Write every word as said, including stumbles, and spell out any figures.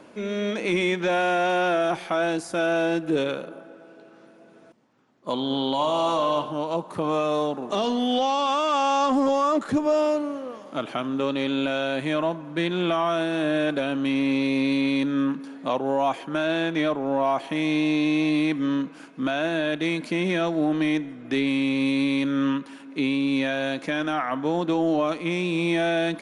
إذا حسد. الله أكبر الله أكبر. الحمد لله رب العالمين الرحمن الرحيم مالك يوم الدين إياك نعبد وإياك